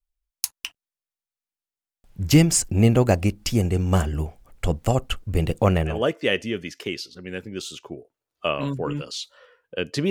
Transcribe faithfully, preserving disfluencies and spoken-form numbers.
James nindoga gi tiende malo to thought bende oneno. I like the idea of these cases. I mean, I think this is cool uh, mm-hmm. for this. Uh, to me,